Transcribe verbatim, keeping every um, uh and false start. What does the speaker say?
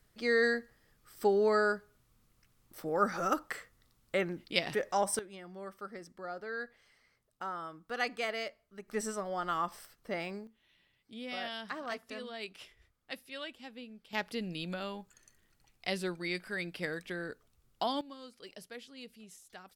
figure for for Hook and yeah. also, you know, more for his brother. Um, but I get it. Like, this is a one-off thing. Yeah, I like. I feel them. like I feel like having Captain Nemo as a reoccurring character, almost like, especially if he stops